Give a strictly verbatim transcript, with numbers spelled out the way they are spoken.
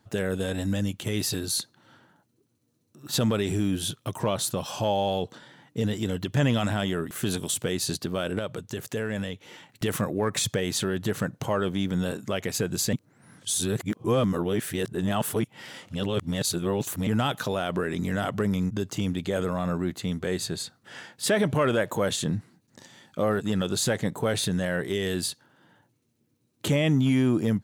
there that in many cases, somebody who's across the hall in a, you know, depending on how your physical space is divided up, but if they're in a different workspace or a different part of even the, like I said, the same, you're not collaborating. You're not bringing the team together on a routine basis. Second part of that question, or, you know, the second question there is, can you improve